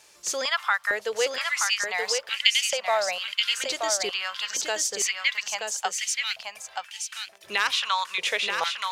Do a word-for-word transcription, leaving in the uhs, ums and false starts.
Selena Parker, the Wick overseas nurse, and Issei Bahrain came into the studio to discuss the significance of this month. National Nutrition Month.